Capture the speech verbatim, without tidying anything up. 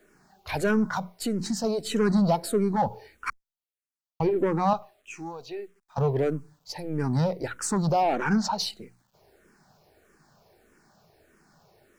가장 값진 희생이 치러진 약속이고 결과가 주어질 바로 그런 생명의 약속이다라는 사실이에요.